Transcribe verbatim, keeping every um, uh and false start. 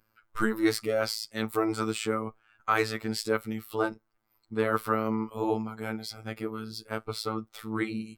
previous guests and friends of the show, Isaac and Stephanie Flint. They're from, oh my goodness, I think it was episode three